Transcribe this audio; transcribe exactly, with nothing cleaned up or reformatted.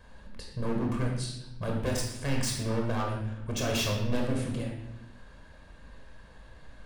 Noble Prince, my best thanks for your valor, which I shall never forget.